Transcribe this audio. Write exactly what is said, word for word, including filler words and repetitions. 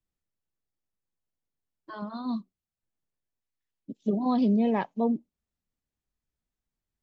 Ờ, đúng rồi, hình như là bông